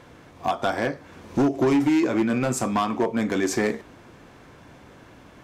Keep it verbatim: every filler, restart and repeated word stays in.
आता है वो कोई भी अभिनंदन सम्मान को अपने गले से